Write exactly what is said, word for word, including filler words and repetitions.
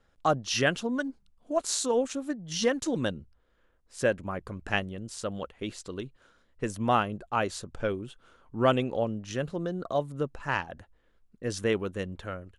"A gentleman? What sort of a gentleman?" said my companion somewhat hastily, his mind, I suppose, running on gentlemen of the pad, as they were then termed.